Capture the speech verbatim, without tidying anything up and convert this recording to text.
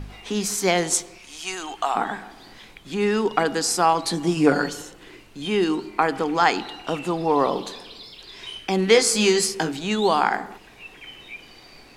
He says, you are. You are the salt of the earth. You are the light of the world. And this use of you are